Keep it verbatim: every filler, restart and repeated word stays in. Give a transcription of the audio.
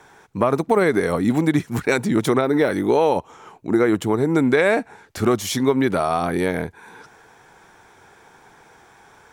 말을 똑바로 해야 돼요. 이분들이 우리한테 요청을 하는 게 아니고 우리가 요청을 했는데 들어주신 겁니다. 예.